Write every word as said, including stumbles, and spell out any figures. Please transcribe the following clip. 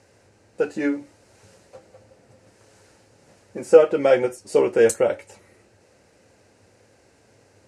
that you insert the magnets so that they attract.